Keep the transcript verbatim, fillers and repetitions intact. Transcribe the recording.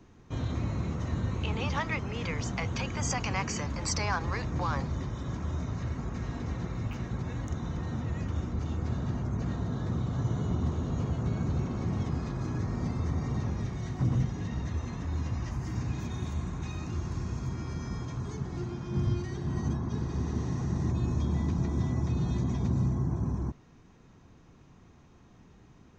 In eight hundred meters, take the second exit and stay on Route one.